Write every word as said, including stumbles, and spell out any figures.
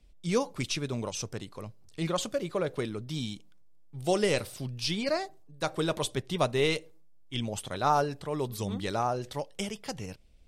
Io qui ci vedo un grosso pericolo. Il grosso pericolo è quello di voler fuggire da quella prospettiva de il mostro è l'altro, lo zombie mm. è l'altro, e ricadere